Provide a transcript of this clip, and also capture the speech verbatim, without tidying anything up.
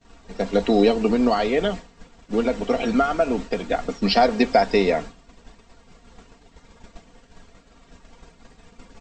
يتفلتوه وياخدوا منه عينه، بيقول لك بتروح المعمل وبترجع، بس مش عارف دي بتاعت ايه يعني.